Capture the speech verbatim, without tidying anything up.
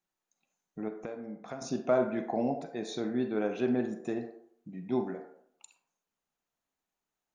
Le thème principal du conte est celui de la gémellité, du double.